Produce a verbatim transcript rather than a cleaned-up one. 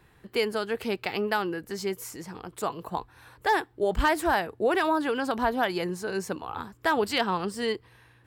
电之后就可以感应到你的这些磁场的状况。但我拍出来，我有点忘记我那时候拍出来的颜色是什么啦，但我记得好像是